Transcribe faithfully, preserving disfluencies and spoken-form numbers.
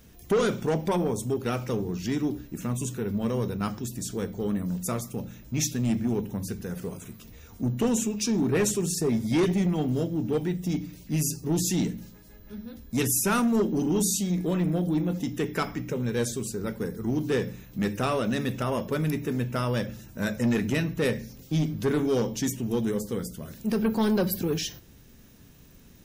To je propalo zbog rata u Alžiru i Francuska je morala da napusti svoje kolonijalno carstvo, ništa nije bilo od koncepta Evroafrike. U tom slučaju resurse jedino mogu dobiti iz Rusije. Jer samo u Rusiji oni mogu imati te kapitalne resurse, dakle rude, metala, ne metala, plemenite metale, energente i drvo, čistu vodu i ostale stvari. Dobro, ko onda opstruiše?